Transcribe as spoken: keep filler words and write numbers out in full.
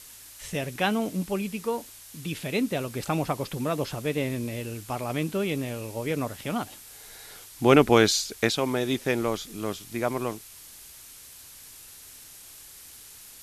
cercano, un político diferente a lo que estamos acostumbrados a ver en el Parlamento y en el gobierno regional. Bueno, pues eso me dicen los, los digamos, los